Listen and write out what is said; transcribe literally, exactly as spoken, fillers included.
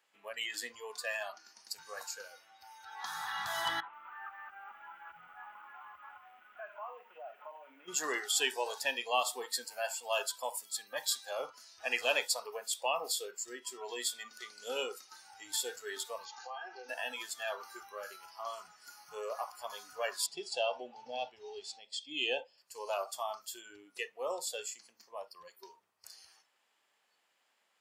When He Is in Your Town. It's a great show. Pat Foley today, following an injury received while attending last week's International AIDS Conference in Mexico. Annie Lennox underwent spinal surgery to release an impinged nerve. The surgery has gone as planned, and Annie is now recuperating at home. Her upcoming Greatest Hits album will now be released next year to allow time to get well so she can promote the record.